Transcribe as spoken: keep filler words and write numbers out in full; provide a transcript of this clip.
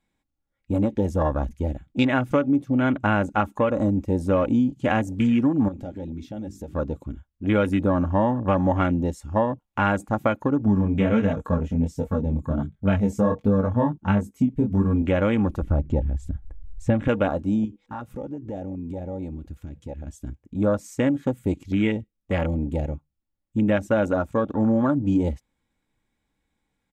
یعنی قضاوتگرن. این افراد میتونن از افکار انتزاعی که از بیرون منتقل میشن استفاده کنن. ریاضیدانها و مهندسها از تفکر برونگرا در کارشون استفاده میکنن و حسابدارها از تیپ برونگرای متفکر هستند. سنخ بعدی افراد درونگرای متفکر هستند یا سنخ فکری درونگرا. این دسته از افراد عموماً بی‌احساس